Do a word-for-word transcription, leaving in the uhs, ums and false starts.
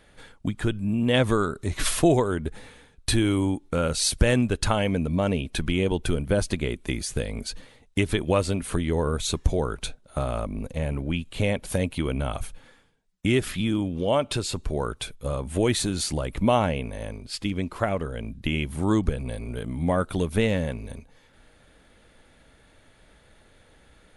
We could never afford to uh, spend the time and the money to be able to investigate these things if it wasn't for your support. Um, and we can't thank you enough. If you want to support uh, voices like mine and Steven Crowder and Dave Rubin and, and Mark Levin and